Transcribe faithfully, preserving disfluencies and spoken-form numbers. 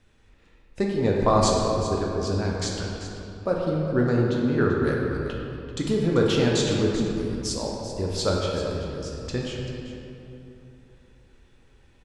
thinking it possible that it was an accident, but he remained near Redwood to give him a chance to repeat the insult if such had been his intention.